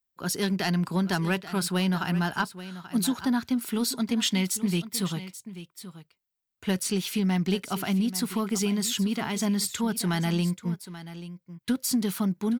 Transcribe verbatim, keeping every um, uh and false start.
aus irgendeinem Grund am Red Cross Way noch einmal ab und suchte nach dem Fluss und dem schnellsten Weg zurück. Plötzlich fiel mein Blick auf ein nie zuvor gesehenes schmiedeeisernes Tor zu meiner Linken. Dutzende von bunt